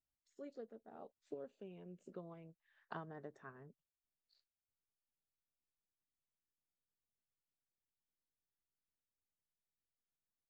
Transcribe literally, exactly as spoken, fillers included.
sleep with about four fans going um, at a time.